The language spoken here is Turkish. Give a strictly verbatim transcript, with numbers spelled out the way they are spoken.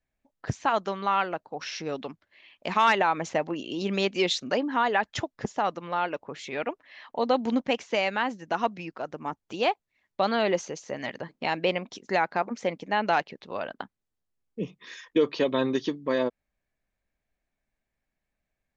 Kısa adımlarla koşuyordum. E, hala mesela bu yirmi yedi yaşındayım. Hala çok kısa adımlarla koşuyorum. O da bunu pek sevmezdi. Daha büyük adım at diye. Bana öyle seslenirdi. Yani benim ki- lakabım seninkinden daha kötü bu arada. Yok ya, bendeki bayağı